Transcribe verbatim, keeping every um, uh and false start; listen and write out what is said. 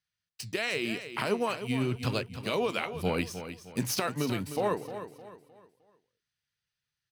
Today, I want you to let go of that voice and start moving forward.